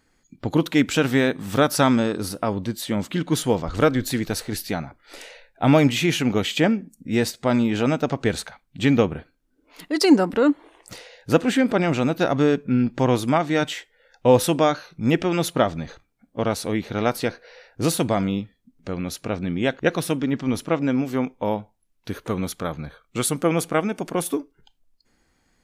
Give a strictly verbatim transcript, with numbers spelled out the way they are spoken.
Po krótkiej przerwie wracamy z audycją w kilku słowach w Radiu Civitas Christiana. A moim dzisiejszym gościem jest pani Żaneta Papierska. Dzień dobry. Dzień dobry. Zaprosiłem panią Żanetę, aby porozmawiać o osobach niepełnosprawnych oraz o ich relacjach z osobami pełnosprawnymi. Jak, jak osoby niepełnosprawne mówią o tych pełnosprawnych? Że są pełnosprawne po prostu?